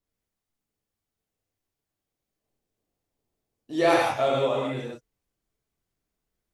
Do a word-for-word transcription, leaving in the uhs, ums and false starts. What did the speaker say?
Yeah, uh, well, I mean,